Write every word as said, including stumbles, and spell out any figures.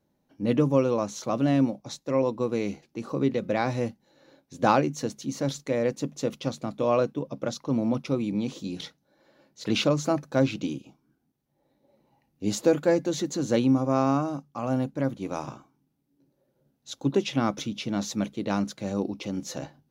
nedovolila slavnému astrologovi Tychovi de Brahe vzdálit se z císařské recepce včas na toaletu a praskl mu močový měchýř, slyšel snad každý. Historka je to sice zajímavá, ale nepravdivá. Skutečná příčina smrti dánského učence